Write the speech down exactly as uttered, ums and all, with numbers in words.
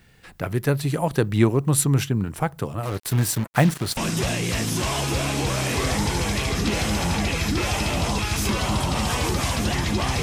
Da wird natürlich auch der Biorhythmus zum bestimmenden Faktor, ne? Oder zumindest zum Einfluss.